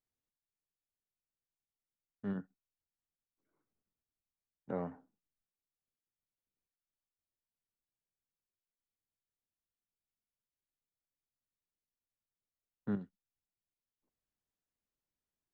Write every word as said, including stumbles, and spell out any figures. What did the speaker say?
مم. اه. مم.